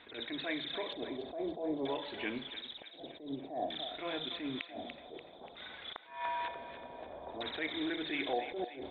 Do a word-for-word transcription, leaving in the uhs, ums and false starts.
uh, contains approximately the same volume of oxygen as a tin can. Could I have the tin can? I take the liberty of